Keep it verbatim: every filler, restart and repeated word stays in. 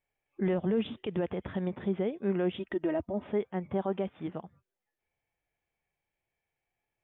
Leur logique doit être maîtrisée, une logique de la pensée interrogative.